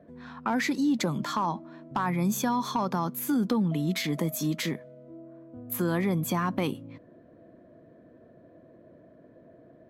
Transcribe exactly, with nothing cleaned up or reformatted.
而是一整套把人消耗到自动离职的机制，责任加倍，